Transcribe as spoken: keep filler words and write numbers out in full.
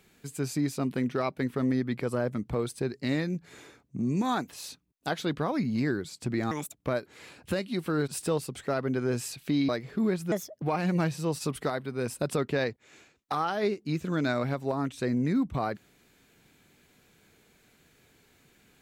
to see something dropping from me because I haven't posted in months. Actually, probably years, to be honest. But thank you for still subscribing to this feed. Like, who is this? Why am I still subscribed to this? That's okay. I, Ethan Renault, have launched a new podcast.